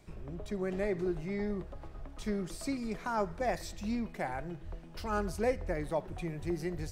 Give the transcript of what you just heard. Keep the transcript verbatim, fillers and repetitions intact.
to enable you to see how best you can translate those opportunities into